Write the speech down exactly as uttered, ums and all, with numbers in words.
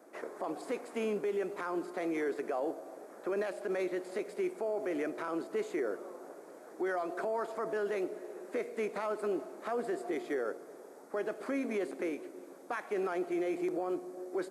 from sixteen billion pounds ten years ago to an estimated sixty-four billion pounds this year. We're on course for building fifty thousand houses this year, where the previous peak back in nineteen eighty-one